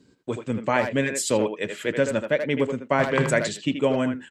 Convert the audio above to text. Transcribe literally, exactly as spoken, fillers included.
within five minutes. So if it doesn't affect me within five minutes, I just keep going.